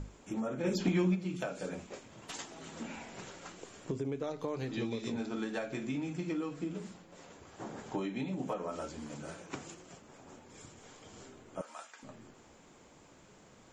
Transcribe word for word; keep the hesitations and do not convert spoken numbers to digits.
ये मर गए, इसमें योगी जी क्या करें? तो जिम्मेदार कौन है? योगी जी ने तो ले जाके दी नहीं थी कि लोग पी लो। कोई भी नहीं, ऊपर वाला जिम्मेदार है।